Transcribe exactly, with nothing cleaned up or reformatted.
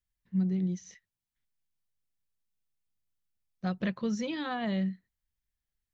Uma delícia. Dá pra cozinhar, é.